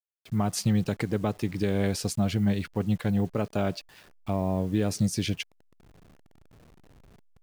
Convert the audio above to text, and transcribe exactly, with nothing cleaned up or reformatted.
mať s nimi také debaty, kde sa snažíme ich podnikanie upratať a vyjasniť si, že čo